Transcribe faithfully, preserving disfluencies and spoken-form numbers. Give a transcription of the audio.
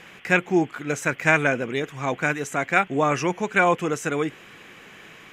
کەرکووک لەسەر کار لا دەبرێت و هاوکات ئێستاکە واژۆ کۆکراوەتەوە لەسەرەوەی